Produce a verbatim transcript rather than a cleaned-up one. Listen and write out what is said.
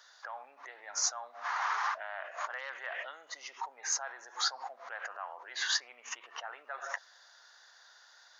Então, intervenção é, prévia antes de começar a execução completa da obra. Isso significa que, além dela ficar